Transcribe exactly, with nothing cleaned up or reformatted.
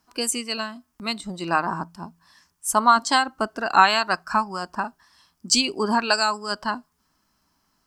कैसे जलाएं? मैं झुंझला रहा था। समाचार पत्र आया रखा हुआ था, जी उधर लगा हुआ था।